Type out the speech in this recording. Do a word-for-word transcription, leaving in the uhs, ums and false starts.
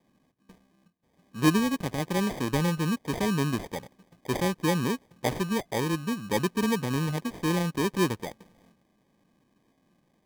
ගෙඩියක කතා කරන්න සූදානම් වෙන්නේ කුසල් මෙන්ඩිස් ගැන. කුසල් කියන්නේ පසුගිය අවුරුද්දේ වැඩිපුරම දැනුම් හත ශ්‍රී ලාංකේය ක්‍රීඩකයෙක්.